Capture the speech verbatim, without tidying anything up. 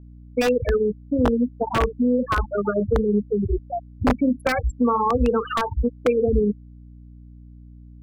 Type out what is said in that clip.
create a routine to help you have a regimen to use it. You can start small. You don't have to create any